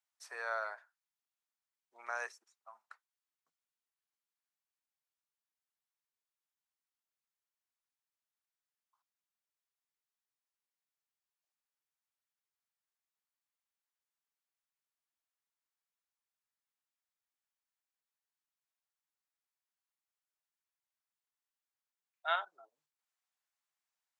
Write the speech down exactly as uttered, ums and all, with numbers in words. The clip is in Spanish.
sea una decisión. Ah,